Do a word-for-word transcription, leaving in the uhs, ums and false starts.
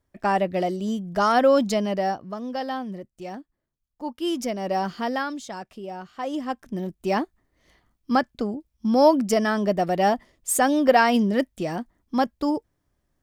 ಪ್ರಕಾರಗಳಲ್ಲಿ ಗಾರೋ ಜನರ ವಂಗಲಾ ನೃತ್ಯ, ಕುಕಿ ಜನರ ಹಲಾಮ್ ಶಾಖೆಯ ಹೈ-ಹಕ್ ನೃತ್ಯ ಮತ್ತು ಮೊಗ್ ಜನಾಂಗದವರ ಸಂಗ್ರಾಯ್ ನೃತ್ಯ ಮತ್ತು